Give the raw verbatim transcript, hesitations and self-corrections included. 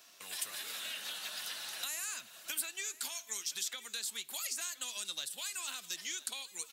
I am. There was a new cockroach discovered this week. Why is that not on the list? Why not have the new cockroach?